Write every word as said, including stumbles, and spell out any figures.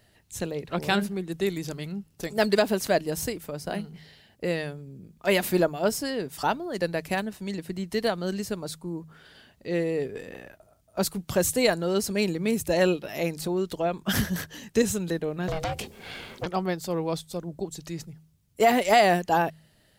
salat. Og kernefamilie, det er ligesom ingen ting. Jamen, det er i hvert fald svært lige at se for sig. Mm. Øhm, og jeg føler mig også fremmed i den der kernefamilie, fordi det der med ligesom at skulle, øh, at skulle præstere noget, som egentlig mest af alt er ens hoveddrøm, det er sådan lidt underligt. Men omvendt, så er du også så er du god til Disney. Ja, ja, ja. Der er